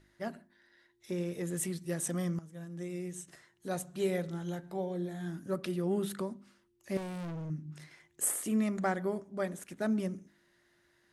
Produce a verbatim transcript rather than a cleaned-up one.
¿ya? Eh, es decir, ya se me ven más grandes las piernas, la cola, lo que yo busco. Em, Sin embargo, bueno, es que también